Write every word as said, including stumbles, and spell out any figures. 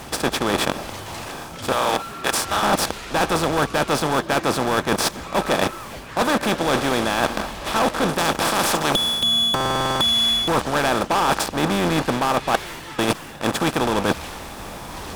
situation. So it's not, that doesn't work, that doesn't work, that doesn't work. It's, okay, other people are doing that. How could that possibly work right out of the box? Maybe you need to modify and tweak it a little bit